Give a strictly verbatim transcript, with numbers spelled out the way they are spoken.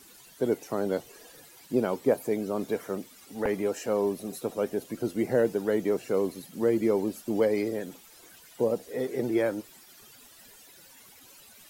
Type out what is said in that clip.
bit of trying to, you know, get things on different radio shows and stuff like this, because we heard the radio shows, radio was the way in. But in the end,